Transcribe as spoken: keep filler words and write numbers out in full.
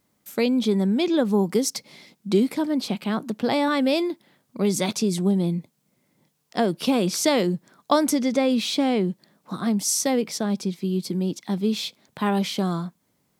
Fringe in the middle of August, do come and check out the play I'm in, Rossetti's Women. Okay, so on to today's show. Well, I'm so excited for you to meet Avish Parashar.